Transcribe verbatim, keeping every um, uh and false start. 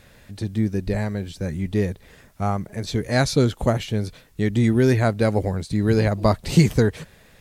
to do the damage that you did. Um, and so ask those questions. You know, do you really have devil horns? Do you really have buck teeth? Or